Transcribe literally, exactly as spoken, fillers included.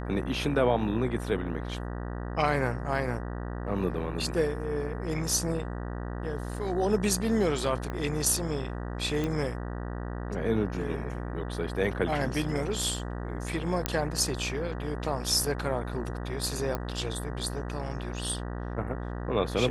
Hani işin devamlılığını getirebilmek için. Aynen, aynen. Anladım, anladım. İşte e, en iyisini ya, onu biz bilmiyoruz artık. En iyisi mi, şey mi? Ya en ucuzu mu? E, Yoksa işte en aynen kalitelisi mi? bilmiyoruz. Firma kendi seçiyor. Diyor tamam size karar kıldık diyor. Size yaptıracağız diyor. Biz de tamam diyoruz. Aha. Ondan sonra